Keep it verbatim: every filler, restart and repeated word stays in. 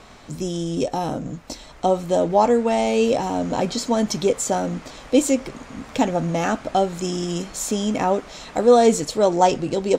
the um, of the waterway. Um, I just wanted to get some basic kind of a map of the scene out. I realize it's real light, but you'll be